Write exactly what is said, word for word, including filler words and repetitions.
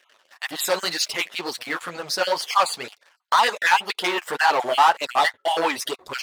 If you suddenly just take people's gear from themselves, trust me, I've advocated for that a lot, and I always get pushback.